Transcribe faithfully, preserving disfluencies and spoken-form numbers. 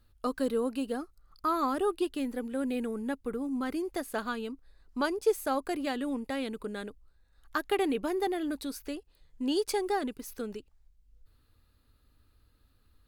ఒక రోగిగా, ఆ ఆరోగ్య కేంద్రంలో నేను ఉన్నప్పుడు మరింత సహాయం, మంచి సౌకర్యాలు ఉంటాయనుకున్నాను. అక్కడ నిబంధనలను చూస్తే నీచంగా అనిపిస్తుంది.